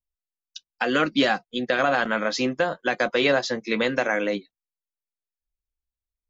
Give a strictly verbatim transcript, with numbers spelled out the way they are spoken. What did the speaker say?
Al nord hi ha, integrada en el recinte, la capella de Sant Climent de Reglella.